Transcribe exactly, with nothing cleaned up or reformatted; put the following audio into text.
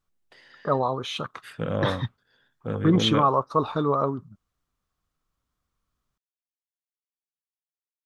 اوعى وشك. ف... فبيقول بيمشي مع لا. الاطفال حلو قوي.